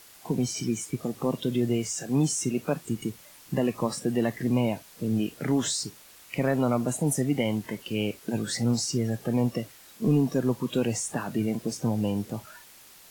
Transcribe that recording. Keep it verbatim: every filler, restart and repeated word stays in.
con missilistico al porto di Odessa, missili partiti dalle coste della Crimea, quindi russi, che rendono abbastanza evidente che la Russia non sia esattamente un interlocutore stabile in questo momento.